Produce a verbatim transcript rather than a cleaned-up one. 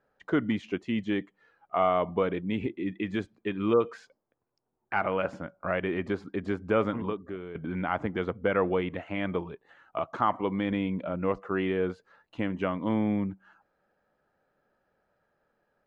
could be strategic, uh, but it, need, it it just it looks adolescent, right? It, it just it just doesn't look good, and I think there's a better way to handle it. Uh, complimenting uh, North Korea's Kim Jong-un.